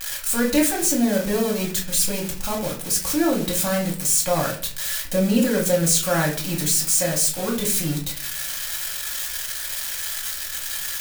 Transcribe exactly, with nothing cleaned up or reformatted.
For a difference in their ability to persuade the public was clearly defined at the start, though neither of them ascribed either success or defeat